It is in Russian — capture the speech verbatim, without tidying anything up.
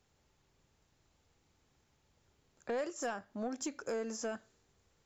эльза мультик эльза